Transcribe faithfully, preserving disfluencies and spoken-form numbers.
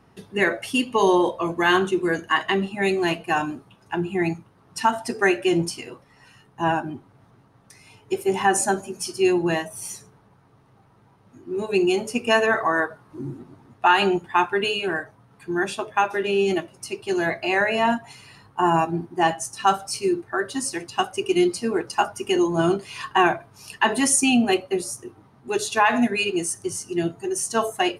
there are people around you where I, I'm hearing like, um, I'm hearing tough to break into. Um, if it has something to do with moving in together or buying property or commercial property in a particular area, um, that's tough to purchase or tough to get into or tough to get a loan. Uh, I'm just seeing like there's, what's driving the reading is, is you know, going to still fight